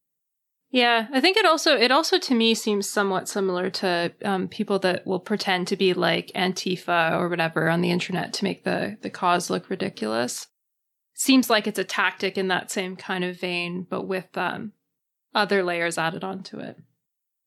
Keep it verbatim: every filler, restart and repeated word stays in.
Yeah, I think it also, it also to me seems somewhat similar to um, people that will pretend to be like Antifa or whatever on the internet to make the, the cause look ridiculous. Seems like it's a tactic in that same kind of vein, but with um, other layers added onto it.